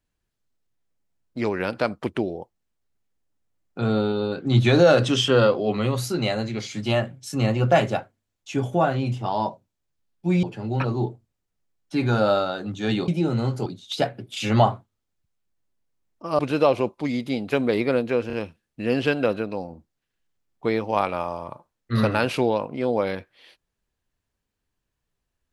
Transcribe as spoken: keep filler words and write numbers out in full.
有人但不多。呃，你觉得就是我们用四年的这个时间，四年的这个代价，去换一条不一定成功的路，这个你觉得有一定能走下值吗？啊，不知道说不一定，这每一个人就是人生的这种规划啦，很嗯难说，因为